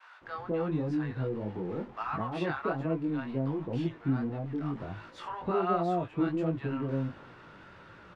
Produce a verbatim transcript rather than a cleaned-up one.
가까운 연인 사이라도 말없이 안아주는 기간이 너무 길면 안 됩니다. 서로가 소중한 존재는